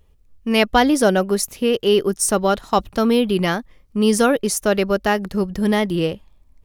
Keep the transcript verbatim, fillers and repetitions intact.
নেপালী জনগোষ্ঠীয়ে এই উৎসৱত সপ্তমীৰ দিনা নিজৰ ইষ্ট দেৱতাক ধূপ ধূনা দিয়ে।